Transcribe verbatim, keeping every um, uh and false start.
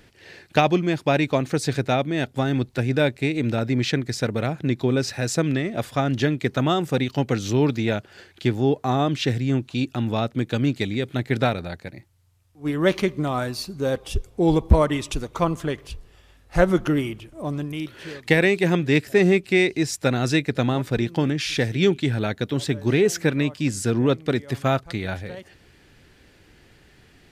काबुल में अखबारी कॉन्फ्रेंस से खिताब में अक़वाम मुत्तहिदा के इमदादी मिशन के सरबराह निकोलस हैसम ने अफ़गान जंग के तमाम फ़रीक़ों पर जोर दिया कि वो आम शहरियों की अमवात में कमी के लिए अपना किरदार अदा करें। We recognize that all the parties to the conflict have agreed on the need to... कह रहे हैं कि हम देखते हैं कि इस तनाज़े के तमाम फ़रीक़ों ने शहरियों की हलाकतों से गुरेज करने की ज़रूरत पर इत्तिफ़ाक़ किया है।